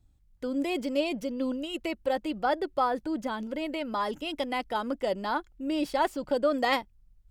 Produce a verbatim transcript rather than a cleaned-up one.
तुं'दे जनेहे जुनूनी ते प्रतिबद्ध पालतू जानवरें दे मालकें कन्नै कम्म करना म्हेशा सुखद होंदा ऐ।